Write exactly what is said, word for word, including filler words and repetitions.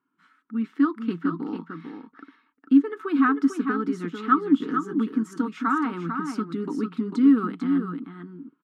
we feel we capable. Feel capable. Even if we have, if disabilities, we have disabilities or challenges, or challenges we can still we try, and we can still do what we can do, and, and